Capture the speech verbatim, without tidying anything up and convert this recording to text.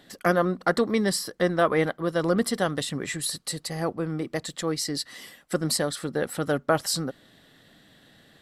and I'm, I don't mean this in that way, with a limited ambition, which was to, to help women make better choices for themselves, for their, for their births and